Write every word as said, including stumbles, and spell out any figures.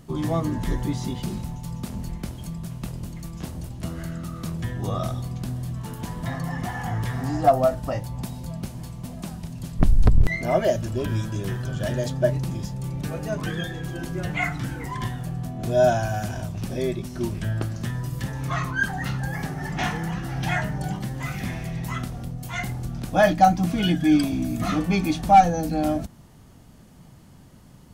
We want that we see him. Wow. This is our pet. No, vedete dei video, I respect this. Wow, very cool. Welcome to Philippines, the big spider. Uh,